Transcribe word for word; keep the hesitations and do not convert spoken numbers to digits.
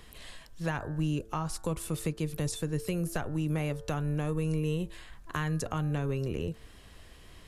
that we ask God for forgiveness for the things that we may have done knowingly and unknowingly.